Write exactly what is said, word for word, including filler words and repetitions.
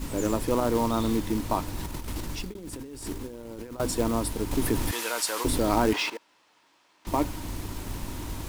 care la fel are un anumit impact. Și bineînțeles, relația noastră cu Federația Rusă are și impact.